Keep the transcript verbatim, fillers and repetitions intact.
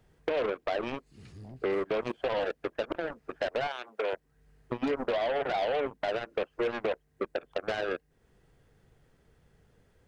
todo el país, uh-huh. eh, lo hizo especialmente cerrando, pidiendo ahora, hoy, pagando sueldos de personal